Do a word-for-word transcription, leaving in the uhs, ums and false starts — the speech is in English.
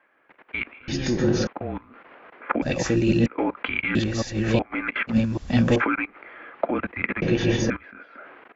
It is to a school for actually located for management, offering quality education services.